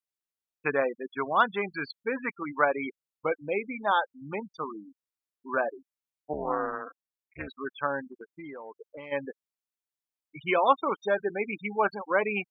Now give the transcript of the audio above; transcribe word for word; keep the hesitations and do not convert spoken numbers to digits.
today that Ja'Wuan James is physically ready, but maybe not mentally ready for his return to the field. And he also said that maybe he wasn't ready